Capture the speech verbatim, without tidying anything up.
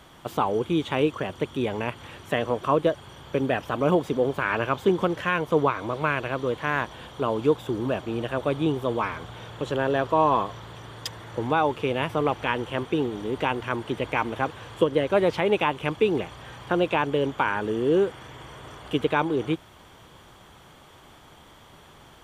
เสาที่ใช้แขวนตะเกียงนะแสงของเขาจะเป็นแบบสามร้อยหกสิบองศานะครับซึ่งค่อนข้างสว่างมากๆนะครับโดยถ้าเรายกสูงแบบนี้นะครับก็ยิ่งสว่างเพราะฉะนั้นแล้วก็ผมว่าโอเคนะสำหรับการแคมปิ้งหรือการทำกิจกรรมนะครับส่วนใหญ่ก็จะใช้ในการแคมปิ้งแหละถ้าในการเดินป่าหรือกิจกรรมอื่นที่